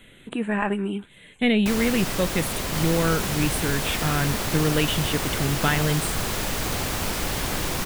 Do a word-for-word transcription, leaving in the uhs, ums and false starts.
Thank you for having me. Anna, you really focused your research on the relationship between violence